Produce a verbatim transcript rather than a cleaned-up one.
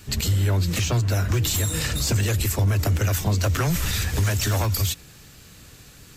qui ont des chances d'aboutir. Ça veut dire qu'il faut remettre un peu la France d'aplomb, remettre l'Europe aussi.